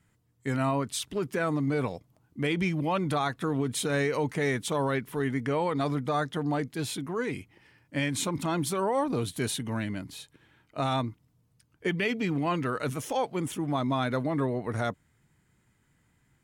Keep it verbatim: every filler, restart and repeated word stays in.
You know, it's split down the middle. Maybe one doctor would say, okay, it's all right for you to go. Another doctor might disagree. And sometimes there are those disagreements. Um, it made me wonder, the thought went through my mind, I wonder what would happen